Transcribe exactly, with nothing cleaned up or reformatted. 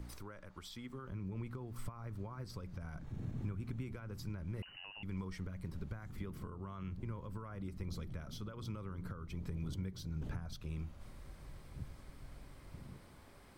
threat at receiver, and when we go five wides like that, you know, he could be a guy that's in that mix. Even motion back into the backfield for a run, you know, a variety of things like that. So that was another encouraging thing, was Mixon in the pass game.